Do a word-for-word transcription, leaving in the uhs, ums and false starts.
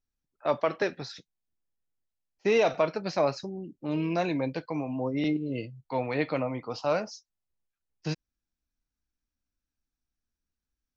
Aparte, pues sí, aparte, pues es un, un alimento como muy, como muy económico, ¿sabes?